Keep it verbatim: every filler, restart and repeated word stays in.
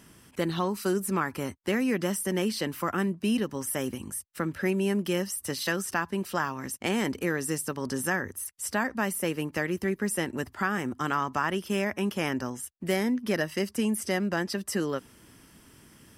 Then Whole Foods Market. They're your destination for unbeatable savings. From premium gifts to show-stopping flowers and irresistible desserts. Start by saving thirty-three percent with Prime on all body care and candles. Then get a fifteen stem bunch of tulips.